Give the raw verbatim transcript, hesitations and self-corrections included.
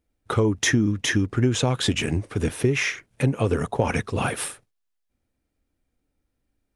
C O two to produce oxygen for the fish and other aquatic life.